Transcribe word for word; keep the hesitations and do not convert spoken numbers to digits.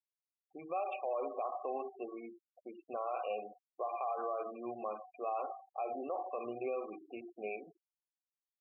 Given choice Dato Sri Krishna and Raharayu Maslan. I am not familiar with this name.